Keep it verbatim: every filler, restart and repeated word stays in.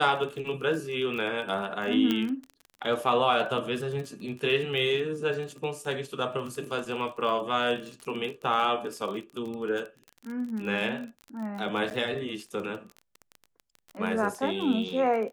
aqui no Brasil, né? Aí, uhum. aí eu falo, olha, talvez a gente, em três meses, a gente consiga estudar para você fazer uma prova de instrumental, que é só leitura, uhum. né? É. é mais realista, né? Mas, exatamente. Assim... É.